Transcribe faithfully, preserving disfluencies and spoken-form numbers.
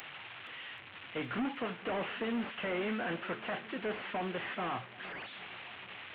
A group of dolphins came and protected us from the sharks.